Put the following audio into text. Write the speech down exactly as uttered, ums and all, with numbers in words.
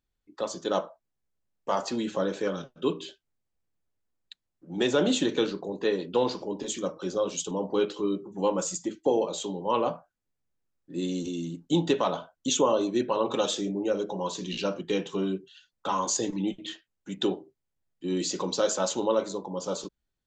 Et quand c'était la partie où il fallait faire la dot, mes amis sur lesquels je comptais, dont je comptais sur la présence justement pour, être, pour pouvoir m'assister fort à ce moment-là, ils n'étaient pas là. Ils sont arrivés pendant que la cérémonie avait commencé déjà peut-être quarante-cinq minutes plus tôt. C'est comme ça, c'est à ce moment-là qu'ils ont commencé à se